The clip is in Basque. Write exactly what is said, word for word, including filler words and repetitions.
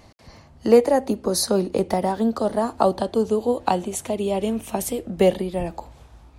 Letra tipo soil eta eraginkorra hautatu dugu aldizkariaren fase berrirako.